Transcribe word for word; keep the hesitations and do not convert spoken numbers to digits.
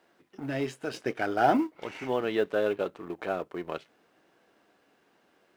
Να είσαστε καλά. Όχι μόνο για τα έργα του Λουκά που είμαστε